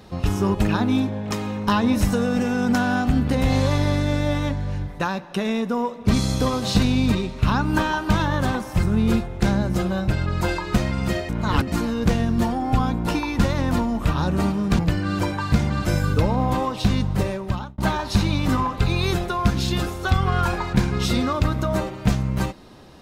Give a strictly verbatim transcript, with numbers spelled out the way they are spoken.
密かに愛するなんて、だけど愛しい花ならスイカ空、夏でも秋でも春の、どうして私の愛しさは忍ぶと